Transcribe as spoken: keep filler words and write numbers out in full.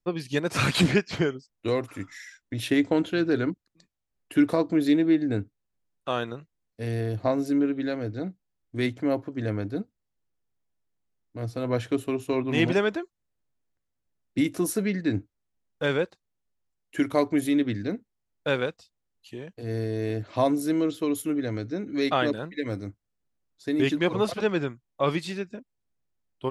Da biz gene takip etmiyoruz. Dört üç. Bir şeyi kontrol edelim. Türk halk müziğini bildin. Aynen. Ee, Hans Zimmer'i bilemedin. Wake Me Up'ı bilemedin. Ben sana başka soru sordum Neyi mu? bilemedim? Beatles'ı bildin. Evet. Türk halk müziğini bildin. Evet. İki. Ee, Hans Zimmer sorusunu bilemedin. Wake Me Up'ı Aynen. bilemedin. Senin Wake iki Me Up'ı doğru nasıl var. bilemedim? Avicii dedim.